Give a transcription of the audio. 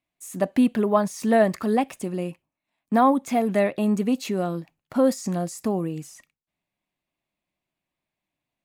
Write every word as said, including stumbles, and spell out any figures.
the people once learned collectively now tell their individual, personal stories.